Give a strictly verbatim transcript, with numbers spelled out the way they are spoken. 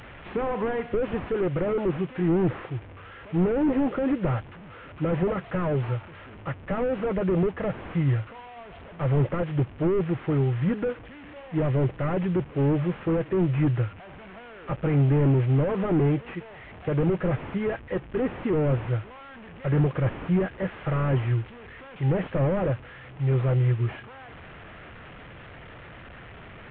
Hoje celebramos o triunfo, não de um candidato, mas de uma causa, a causa da democracia. A vontade do povo foi ouvida e a vontade do povo foi atendida. Aprendemos novamente que a democracia é preciosa, a democracia é frágil. E nesta hora, meus amigos,